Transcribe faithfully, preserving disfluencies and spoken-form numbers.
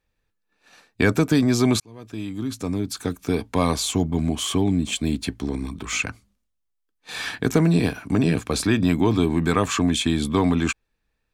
И от этой незамысловатой игры становится как-то по-особому солнечно и тепло на душе. Это мне, мне, в последние годы выбиравшемуся из дома лишь